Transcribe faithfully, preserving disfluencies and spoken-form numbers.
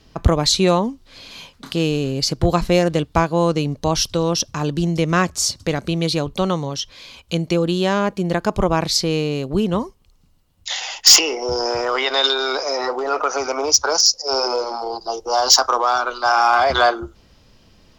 aprovació que se puga fer del pago d'impostos al vint de maig per a pimes i autònomos. En teoria tindrà que aprovar-se avui, ¿no? Sí, eh, hoy, en el, eh, hoy en el Consejo de Ministros eh, la idea es aprobar la, la,